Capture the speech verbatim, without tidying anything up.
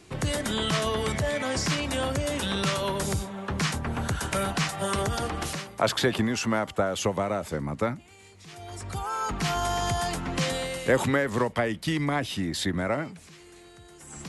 Ας ξεκινήσουμε από τα σοβαρά θέματα. Έχουμε ευρωπαϊκή μάχη σήμερα.